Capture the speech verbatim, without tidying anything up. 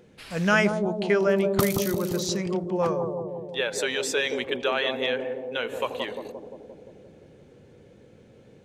A knife will kill any creature with a single blow. Yeah, so you're saying we could die in here? No, fuck you.